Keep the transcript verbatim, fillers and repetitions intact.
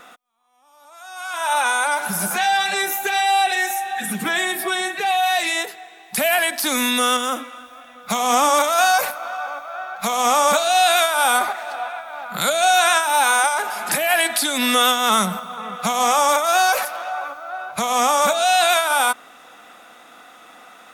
Silence, silence is the place we're dying. Tell it to my heart, heart, heart. Tell it to my heart, heart.